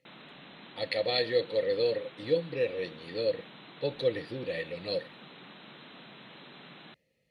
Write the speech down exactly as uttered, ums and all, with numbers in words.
A caballo corredor y hombre reñidor, poco les dura el honor.